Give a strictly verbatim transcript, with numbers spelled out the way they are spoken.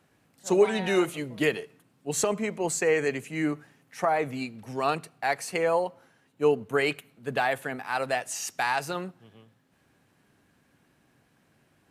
So what do you do if you get it? Well, some people say that if you try the grunt exhale, you'll break the diaphragm out of that spasm. Mm-hmm.